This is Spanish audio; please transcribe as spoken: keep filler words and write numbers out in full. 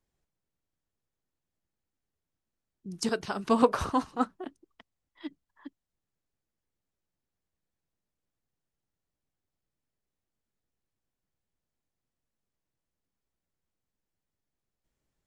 Yo tampoco.